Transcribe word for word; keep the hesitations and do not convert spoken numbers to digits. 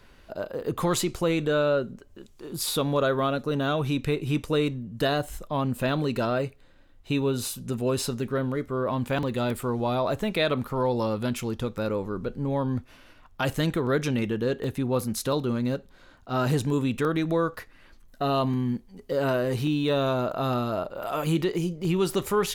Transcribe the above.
Uh, of course, he played, uh, somewhat ironically now, he pa- he played Death on Family Guy. He was the voice of the Grim Reaper on Family Guy for a while. I think Adam Carolla eventually took that over, but Norm, I think, originated it, if he wasn't still doing it. Uh, his movie Dirty Work, um, uh, he, uh, uh, he, he, he was the first